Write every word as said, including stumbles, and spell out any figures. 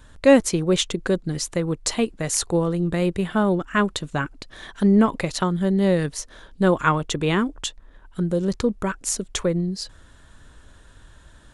Gertie wished to goodness they would take their squalling baby home out of that, and not get on her nerves. No hour to be out, and the little brats of twins.